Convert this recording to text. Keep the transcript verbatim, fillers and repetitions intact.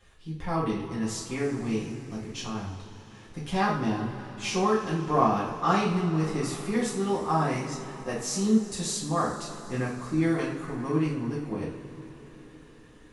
He pouted in a scared way like a child. The cabman, short and broad, eyed him with his fierce little eyes that seemed to smart in a clear and corroding liquid.